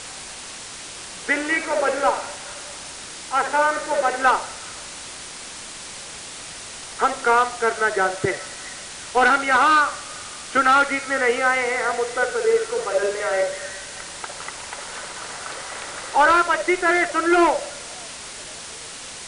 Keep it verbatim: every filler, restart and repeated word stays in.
दिल्ली को बदला, आसाम को बदला। हम काम करना जानते हैं और हम यहां चुनाव जीतने नहीं आए हैं, हम उत्तर प्रदेश को बदलने आए हैं। और आप अच्छी तरह सुन लो,